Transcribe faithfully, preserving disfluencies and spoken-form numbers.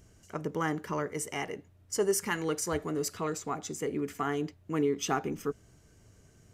of the blend color is added. So this kind of looks like one of those color swatches that you would find when you're shopping for